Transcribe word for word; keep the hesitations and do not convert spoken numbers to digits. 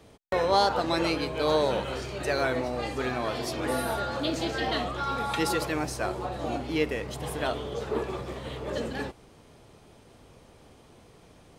今日は玉ねぎとじゃがいもをブルノワーズします。練習してたんですか？練習してました。家でひたすら